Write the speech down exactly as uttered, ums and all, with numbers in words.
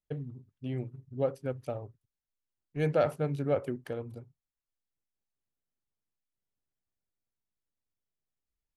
فيلم ليهم الوقت ده بتاعهم، غير بقى أفلام دلوقتي والكلام ده.